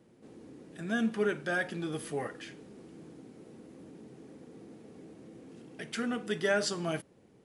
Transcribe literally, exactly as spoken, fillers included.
and then put it back into the forge. I turn up the gas on my